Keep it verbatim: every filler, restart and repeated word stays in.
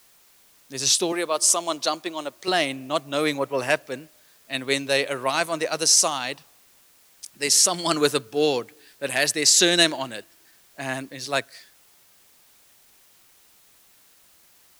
There's a story about someone jumping on a plane, not knowing what will happen. And when they arrive on the other side, there's someone with a board that has their surname on it. And it's like,